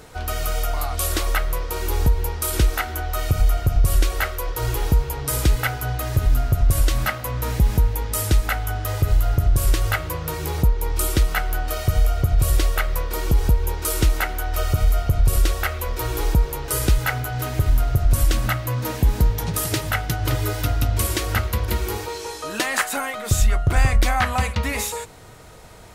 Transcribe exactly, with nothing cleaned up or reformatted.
Last time you see a bad guy like this.